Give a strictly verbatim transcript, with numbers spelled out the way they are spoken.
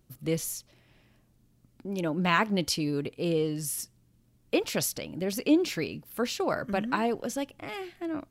this, you know, magnitude is interesting. There's intrigue for sure. But mm-hmm. I was like, eh, I don't,